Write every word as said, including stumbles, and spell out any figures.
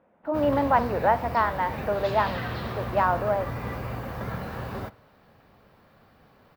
พรุ่งนี้มันวันหยุดราชการนะดูหรือยังหยุดยาวด้วย